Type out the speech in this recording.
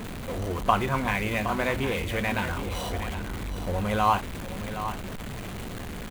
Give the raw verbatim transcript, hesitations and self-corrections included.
โอ้โหตอนที่ทำงานนี้เนี่ยถ้าไม่ได้พี่เอ๋ช่วยแนะนำผมว่าไม่รอดไม่รอด